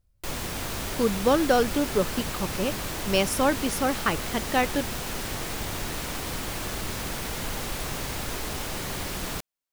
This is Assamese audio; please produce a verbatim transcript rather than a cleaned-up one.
ফুটবল দলটোৰ প্ৰশিক্ষকে মেচৰ পিছৰ সাক্ষাৎকাৰটোত